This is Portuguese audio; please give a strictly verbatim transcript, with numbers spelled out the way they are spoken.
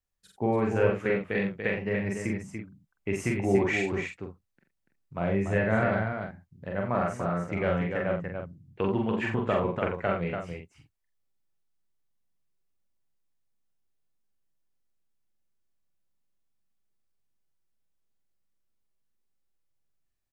coisa foi pe- perdendo esse, esse gosto. Mas era, era massa. Antigamente era, era todo mundo escutava praticamente.